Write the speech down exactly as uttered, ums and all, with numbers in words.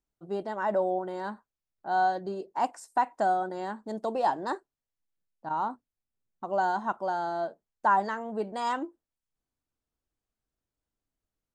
Việt Nam Idol nè, uh, The X Factor nè, nhân tố bí ẩn á. Đó. Hoặc là hoặc là tài năng Việt Nam.